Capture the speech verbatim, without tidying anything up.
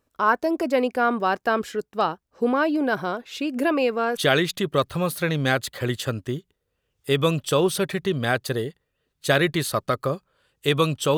आतङ्कजनिकां वार्तां श्रुत्वा हुमायूनः शीघ्रमेव चाଳିशଟି ପ୍ରଥମ ଶ୍ରେଣୀ ମ୍ୟାଚ୍ ଖେଳିଛନ୍ତି ଏବଂ ଚଉଷଠିଟି ମ୍ୟାଚ୍‌ରେ ଚାରିଟି ଶତକ ଏବଂ